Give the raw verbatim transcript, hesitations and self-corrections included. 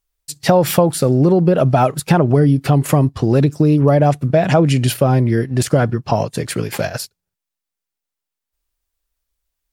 tell folks a little bit about kind of where you come from politically right off the bat? How would you define your, describe your politics really fast?